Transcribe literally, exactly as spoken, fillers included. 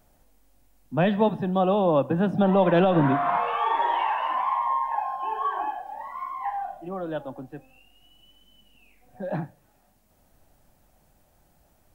మహేష్ బాబు సినిమాలో బిజినెస్ మ్యాన్లో ఒక డైలాగ్ ఉంది, ఇది కూడా వదిలేద్దాం కొంచెం.